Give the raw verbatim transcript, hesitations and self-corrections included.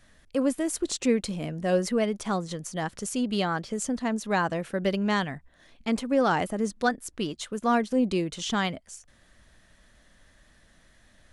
It was this which drew to him those who had intelligence enough to see beyond his sometimes rather forbidding manner, and to realize that his blunt speech was largely due to shyness.